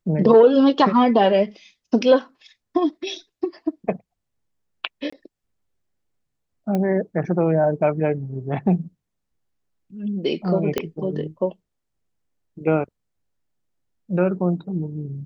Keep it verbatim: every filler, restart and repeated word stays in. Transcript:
नहीं। ढोल में कहाँ डर है मतलब। अरे ऐसे तो यार काफी सारी मूवीज है। देखो हाँ, एक ही देखो मूवी। देखो। डर। डर कौन सा मूवी है?